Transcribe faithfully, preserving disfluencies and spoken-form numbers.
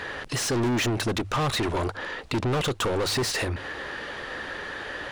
This allusion to the departed one did not at all assist him.